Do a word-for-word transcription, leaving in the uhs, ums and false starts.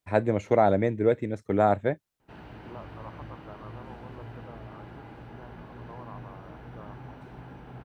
حد مشهور عالميا دلوقتي الناس كلها عارفاه. لا صراحة، انا زي ما بقول لك كده، عايزين يعني بدور على حاجة